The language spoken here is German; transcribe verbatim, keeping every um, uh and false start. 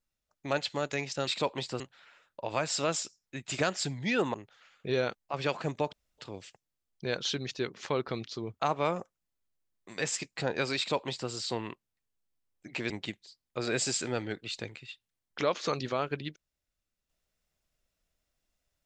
manchmal denke ich dann, ich glaube nicht, dass, oh, weißt du was, die ganze Mühe, Mann, Ja, habe ich auch keinen Bock drauf. ja, stimme ich dir vollkommen zu. Aber es gibt kein, also ich glaube nicht, dass es so ein Gewinn gibt. Also es ist immer möglich, denke ich. Glaubst du an die wahre Liebe?